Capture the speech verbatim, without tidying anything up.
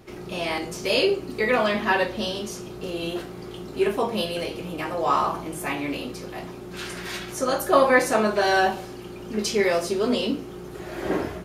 And today you're going to learn how to paint a beautiful painting that you can hang on the wall and sign your name to it. So let's go over some of the materials you will need.